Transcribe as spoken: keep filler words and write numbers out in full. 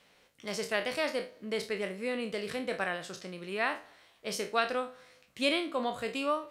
Las estrategias de, de especialización inteligente para la sostenibilidad, ese cuatro, tienen como objetivo